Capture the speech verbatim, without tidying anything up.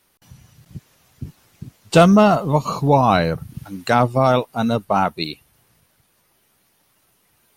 Dyma fy chwaer yn gafael yn y babi.